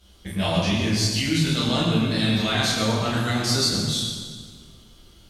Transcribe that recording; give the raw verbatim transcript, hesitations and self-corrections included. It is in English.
Technology is used in the London and Glasgow underground systems.